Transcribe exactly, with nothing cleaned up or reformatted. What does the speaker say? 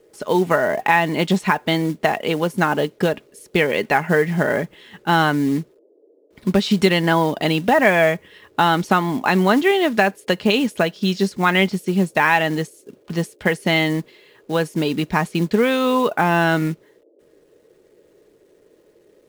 over, and it just happened that it was not a good spirit that hurt her. Um, but she didn't know any better. Um, so I'm, I'm wondering if that's the case. Like, he just wanted to see his dad, and this this person was maybe passing through. Um,